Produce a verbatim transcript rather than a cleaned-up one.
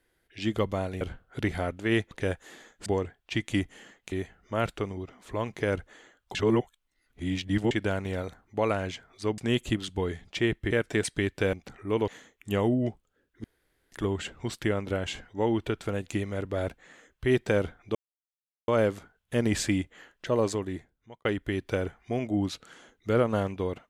Zsigabálér, Richard V. Ke, Bor, Csiki, K. Márton úr, Flanker, Zsoló, Hízs Divósi Dániel, Balázs, Zob, Snake Hipsboy, Csépé, Kertész Péter, Lolo, Nyau, Miklós, Huszti András, Vault ötvenegy Gamerbar, Péter, Daev, Eniszi, Csalazoli, Makai Péter, Mongúz, Beranándor,